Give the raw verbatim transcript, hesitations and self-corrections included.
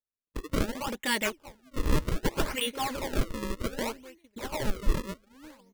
കൊടുക്കാതെ